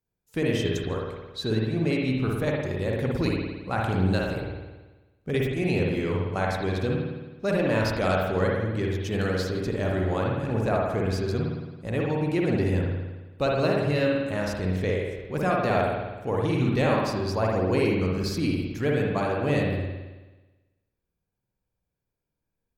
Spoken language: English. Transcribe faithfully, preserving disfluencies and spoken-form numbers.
Finish its work, so that you may be perfected and complete, lacking nothing. But if any of you lacks wisdom, let him ask God for it, who gives generously to everyone and without criticism, and it will be given to him. But let him ask in faith, without doubting, for he who doubts is like a wave of the sea, driven by the wind